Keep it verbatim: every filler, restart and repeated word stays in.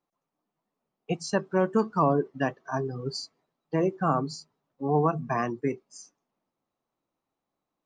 It is a protocol that allows telecoms over bandwidth.